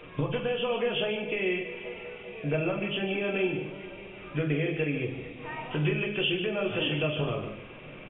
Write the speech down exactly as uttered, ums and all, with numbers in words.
मुझे तो ऐसा हो गया साईं के गल्लां भी चंगियां नहीं जो ढेर करिए तो दिल एक कसीदे नाल कसीदा सुना